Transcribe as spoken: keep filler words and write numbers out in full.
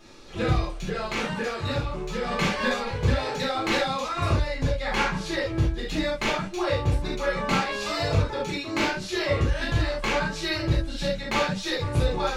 Yo, yo, yo, yo, yo, yo, yo, yo, yo, I ain't looking hot shit. You can't fuck with. It's the great white shit with the beating up shit. You can't front shit. It's the shaking butt shit. Say what?